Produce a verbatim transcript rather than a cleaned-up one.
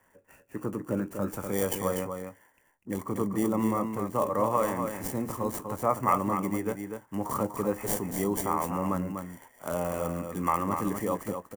في كتب كانت فلسفية شوية. الكتب دي لما ابتديت اقراها يعني تحس ان انت خلاص بتعرف معلومات جديدة، مخك كده تحسه بيوسع عموما. آم، المعلومات اللي فيه اكتر